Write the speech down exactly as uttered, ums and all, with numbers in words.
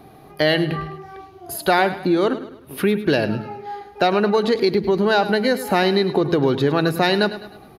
And start your free plan. তার মানে বলছে এটি প্রথমে আপনাকে সাইন ইন করতে বলছে, মানে সাইন আপ